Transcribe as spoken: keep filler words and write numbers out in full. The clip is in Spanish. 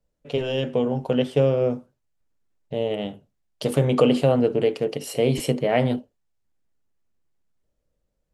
quedé por un colegio eh, que fue mi colegio donde duré creo que seis siete años.